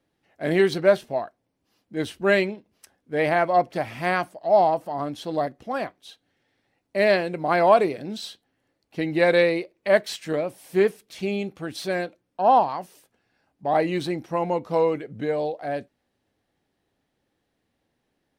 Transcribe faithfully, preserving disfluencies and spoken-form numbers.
And here's the best part. This spring, they have up to half off on select plants. And my audience can get an extra fifteen percent off by using promo code BILL at